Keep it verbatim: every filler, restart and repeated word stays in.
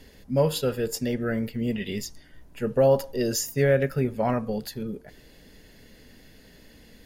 most of its neighboring communities, Gibraltar is theoretically vulnerable to